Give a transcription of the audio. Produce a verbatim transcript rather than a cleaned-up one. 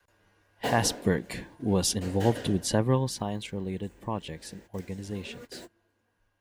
Hasberg was involved with several science-related projects and organizations.